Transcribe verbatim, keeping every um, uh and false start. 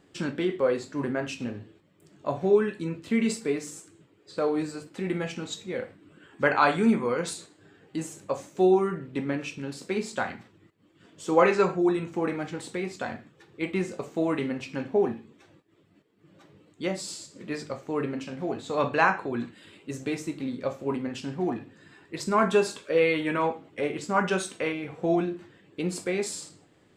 paper is two-dimensional. A hole in three D space so is a three-dimensional sphere, but our universe is a four-dimensional space-time. So what is a hole in four-dimensional space-time? It is a four-dimensional hole. Yes, it is a four-dimensional hole. So a black hole is basically a four-dimensional hole. It's not just a, you know, a, it's not just a hole in space,